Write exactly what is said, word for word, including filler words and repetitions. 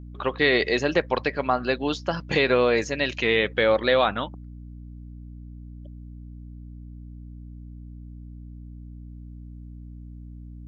Creo que es el deporte que más le gusta, pero es en el que peor le va, ¿no?